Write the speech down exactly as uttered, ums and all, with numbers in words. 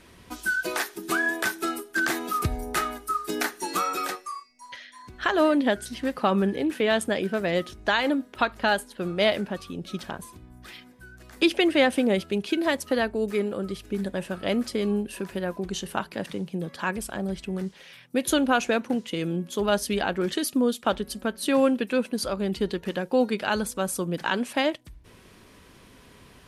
Hallo und herzlich willkommen in Feas naiver Welt, deinem Podcast für mehr Empathie in Kitas. Ich bin Fea Finger, ich bin Kindheitspädagogin und ich bin Referentin für pädagogische Fachkräfte in Kindertageseinrichtungen mit so ein paar Schwerpunktthemen, sowas wie Adultismus, Partizipation, bedürfnisorientierte Pädagogik, alles was so mit anfällt.